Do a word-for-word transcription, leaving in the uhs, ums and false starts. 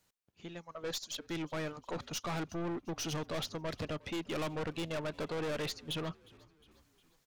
Hiljem on Vestus ja Bill vaielnud kohtus kahel puhul luksusauto Aston Martin Rapide ja Lamborghini Aventadori arestimisele.